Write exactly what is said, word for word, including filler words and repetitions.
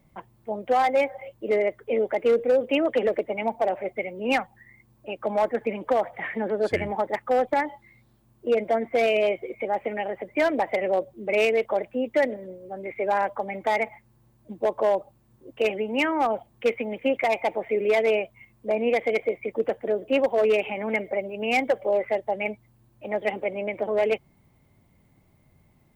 más puntuales, y lo educativo y productivo, que es lo que tenemos para ofrecer en Mineo. Eh, como otros tienen costas, nosotros sí. tenemos otras cosas, y entonces se va a hacer una recepción, va a ser algo breve, cortito, en donde se va a comentar un poco qué es Mineo, qué significa esta posibilidad de venir a hacer esos circuitos productivos. Hoy es en un emprendimiento, puede ser también en otros emprendimientos rurales